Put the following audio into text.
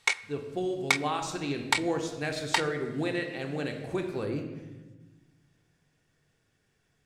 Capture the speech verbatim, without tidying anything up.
the full velocity and force necessary to win it and win it quickly.